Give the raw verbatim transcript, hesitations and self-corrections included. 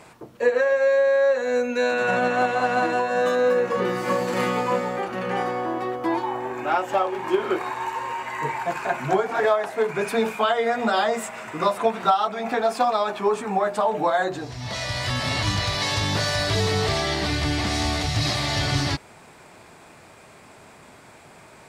That's how we do it. Muito legal, esse foi Between Fire and Ice, do nosso convidado internacional aqui hoje, Immortal Guardian.